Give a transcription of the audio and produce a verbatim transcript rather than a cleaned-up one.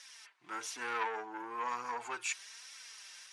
Bah c'est en, en voiture.